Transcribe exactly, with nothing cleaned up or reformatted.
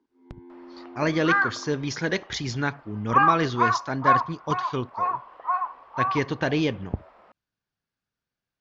Ale jelikož se výsledek příznaků normalizuje standardní odchylkou, tak je to tady jedno.